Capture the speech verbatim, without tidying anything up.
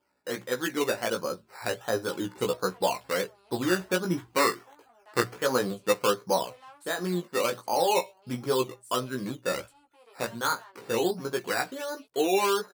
like, every guild ahead of us has, has at least killed the first boss, right? But we are seventy-first for killing the first boss. That means that, like, all the guilds underneath us have not killed Mythic Rathian, or